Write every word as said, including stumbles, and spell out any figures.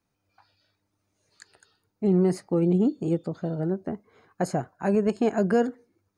इनमें से कोई नहीं, ये तो खैर गलत है। अच्छा आगे देखें, अगर